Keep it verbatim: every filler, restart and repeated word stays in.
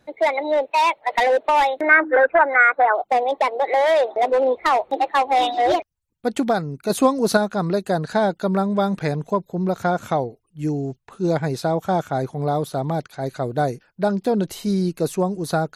เขื่อนน้ำเงินแตกแล้วก็เลยปล่อยน้ำเลยท่วมนาแถวแต่ไม่จัดหมดเลยแล้วบ่มีเข้ามีแต่ข้าวแพงเลยปัจจุบันกระทรวงอุตสาหกรรมและการค้ากำลังวางแผนควบคุมราคาข้าวอยู่เพื่อให้ชาวค้าขายของเราสามารถขายข้าวได้ดังเจ้าหน้าที่กระทรวงอุตสาห